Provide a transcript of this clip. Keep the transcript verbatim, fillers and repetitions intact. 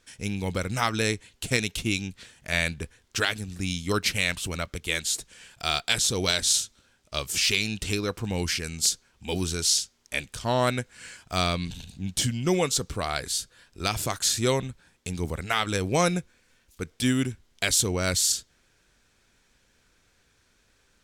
Ingobernable, Kenny King, and Dragon Lee, your champs, went up against uh, S O S of Shane Taylor Promotions, Moses, and Khan. Um, to no one's surprise, La Facción Ingobernable won, but dude, S O S,